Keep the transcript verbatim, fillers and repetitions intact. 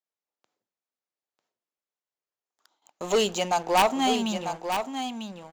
выйди на главное меню